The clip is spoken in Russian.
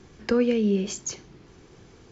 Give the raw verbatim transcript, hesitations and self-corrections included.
кто я есть